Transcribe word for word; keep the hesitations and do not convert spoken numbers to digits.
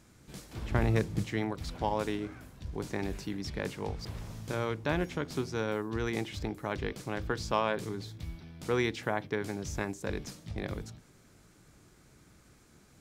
trying to hit the DreamWorks quality within a T V schedule. So Dinotrux was a really interesting project. When I first saw it, it was really attractive in the sense that it's, you know, it's